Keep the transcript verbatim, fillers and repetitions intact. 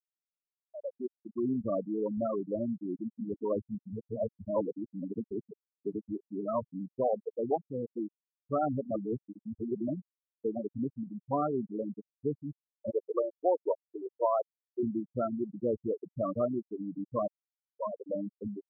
The Greens idea on married land grading in relation to nationalities and other cases that it would allow to be solved. But they want to have the Crown have no list to continue the land. They want a commission of inquiry into land disposition, and if the land was lost to apply, then the Crown would negotiate with current owners and would be trying to buy the land from the